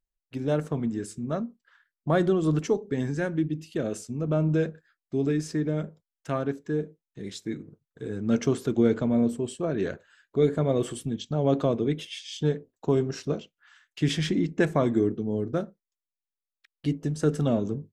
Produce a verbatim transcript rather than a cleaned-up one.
Giller familyasından. Maydanoza da çok benzeyen bir bitki aslında. Ben de dolayısıyla tarifte ya işte e, nachos'ta guacamole sos var ya. Guacamole sosunun içine avokado ve kişniş koymuşlar. Kişnişi ilk defa gördüm orada. Gittim satın aldım.